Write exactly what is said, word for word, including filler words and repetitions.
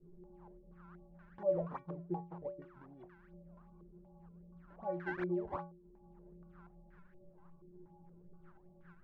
ก็ยังเห็นเป็นปกติอยู่ใครจะไปรู้